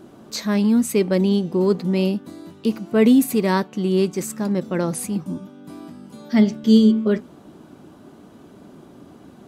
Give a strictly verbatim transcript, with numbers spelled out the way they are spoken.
छाइयों से बनी गोद में एक बड़ी सी रात लिए जिसका मैं पड़ोसी हूँ। हल्की और